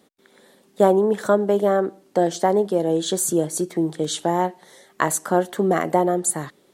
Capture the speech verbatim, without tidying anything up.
یعنی میخوام بگم داشتن گرایش سیاسی تو این کشور از کار تو معدنم سخت.